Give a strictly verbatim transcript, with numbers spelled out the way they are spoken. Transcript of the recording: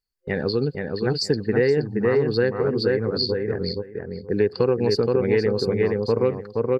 يعني اظن يعني اظن نفس البدايه هم عملوا زيك وقالوا زينا بالظبط يعني. اللي يتخرج مثلا في مجالي مثلا مجالي يتخرج